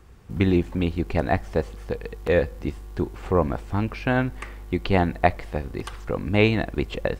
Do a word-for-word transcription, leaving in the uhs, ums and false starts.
believe me, you can access the, uh, this to, from a function. You can access this from main, which is